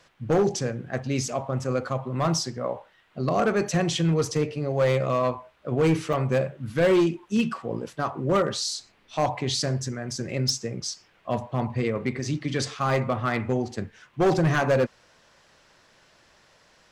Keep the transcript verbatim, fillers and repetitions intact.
Bolton, at least up until a couple of months ago, a lot of attention was taken away of away from the very equal, if not worse, hawkish sentiments and instincts of Pompeo, because he could just hide behind Bolton. Bolton had that